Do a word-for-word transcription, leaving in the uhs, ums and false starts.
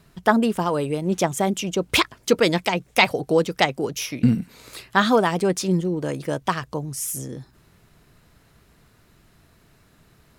当立法委员，你讲三句就啪就被人家盖盖火锅就盖过去。嗯，然后后来就进入了一个大公司。